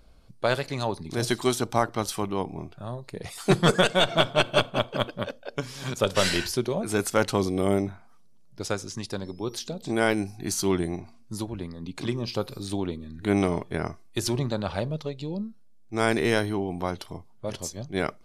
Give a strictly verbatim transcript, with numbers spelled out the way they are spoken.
Bei Recklinghausen liegt das. Das ist der größte Parkplatz vor Dortmund. Ah, okay. Seit wann lebst du dort? Seit zweitausendneun. Das heißt, es ist nicht deine Geburtsstadt? Nein, ist Solingen. Solingen, die Klingenstadt Solingen. Genau, ja. Ist Solingen deine Heimatregion? Nein, eher hier oben, Waltrop. Waltrop, ja? Ja.